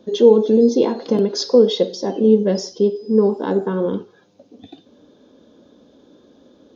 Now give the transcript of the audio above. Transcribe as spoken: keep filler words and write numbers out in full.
The George Lindsay Academic Scholarships at the University of North Alabama.